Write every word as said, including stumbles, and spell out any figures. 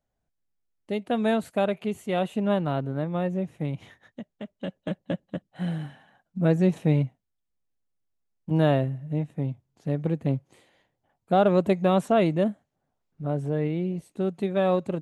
Tem também os caras que se acham e não é nada, né? Mas enfim. Mas enfim. Né, enfim. Sempre tem. Cara, eu vou ter que dar uma saída. Mas aí, se tu tiver outro